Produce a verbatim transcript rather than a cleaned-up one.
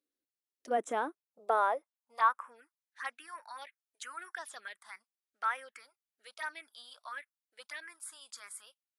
त्वचा, बाल, नाखून, हड्डियों और जोड़ों का समर्थन, बायोटिन, विटामिन ई और विटामिन सी जैसे